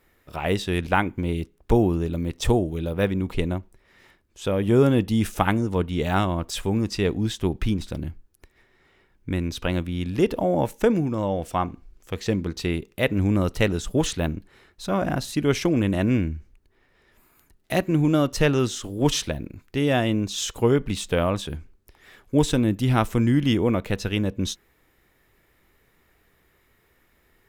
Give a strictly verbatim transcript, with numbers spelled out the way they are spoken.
rejse langt med båd eller med tog, eller hvad vi nu kender. Så jøderne, de er fanget, hvor de er, og tvunget til at udstå pinslerne. Men springer vi lidt over fem hundrede år frem, for eksempel til attenhundredetallets Rusland, så er situationen en anden. attenhundredetallets Rusland, det er en skrøbelig størrelse. Russerne, de har for nylig under Katarina den